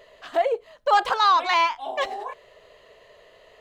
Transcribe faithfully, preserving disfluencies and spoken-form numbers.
เฮ้ยตัวถลอกแหละ